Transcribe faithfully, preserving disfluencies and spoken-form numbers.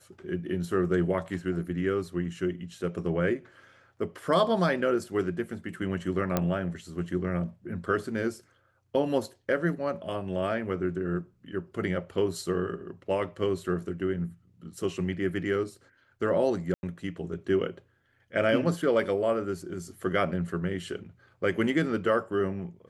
in, in sort of they walk you through the videos where you show each step of the way. The problem I noticed where the difference between what you learn online versus what you learn on, in person is almost everyone online, whether they're you're putting up posts or blog posts or if they're doing social media videos, they're all young people that do it. And I almost feel like a lot of this is forgotten information. Like when you get in the dark room,